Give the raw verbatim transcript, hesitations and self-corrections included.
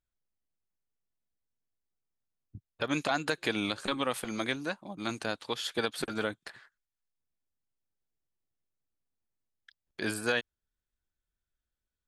طب انت عندك الخبرة في المجال ده ولا انت هتخش كده بصدرك؟ ازاي؟